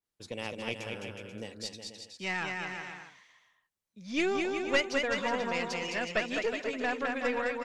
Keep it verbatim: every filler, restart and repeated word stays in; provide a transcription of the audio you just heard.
was going to have my turn next. Yeah. yeah. You, you went to their home, Angelina, but you didn't remember who they were.